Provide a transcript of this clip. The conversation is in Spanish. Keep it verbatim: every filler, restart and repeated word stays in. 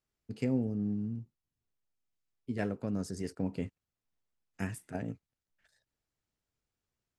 que un... Y ya lo conoces y es como que, ah, está bien.